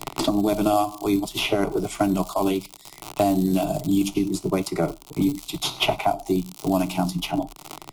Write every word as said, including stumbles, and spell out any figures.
on a webinar or you want to share it with a friend or colleague, then uh, YouTube is the way to go. You just check out the, the One Accounting channel.